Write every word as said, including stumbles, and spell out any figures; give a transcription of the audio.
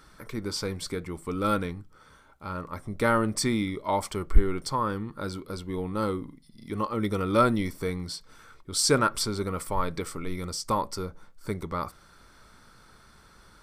exactly the same schedule for learning. And I can guarantee you, after a period of time, as as we all know, you're not only going to learn new things, your synapses are going to fire differently. You're going to start to think about